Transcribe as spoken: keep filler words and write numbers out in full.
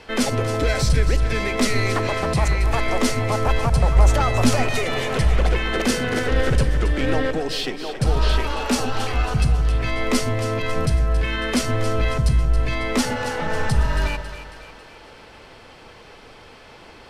I'm the best in the game. Stop affecting. There'll be no bullshit, no bullshit.